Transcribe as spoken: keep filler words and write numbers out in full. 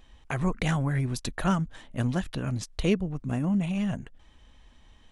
I wrote down where he was to come and left it on his table with my own hand.